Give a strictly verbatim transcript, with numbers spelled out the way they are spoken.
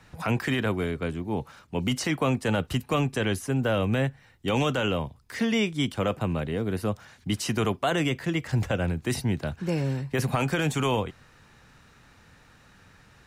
광클이라고 해가지고 뭐 미칠광자나 빛광자를 쓴 다음에 영어 단어 클릭이 결합한 말이에요. 그래서 미치도록 빠르게 클릭한다라는 뜻입니다. 네. 그래서 광클은 주로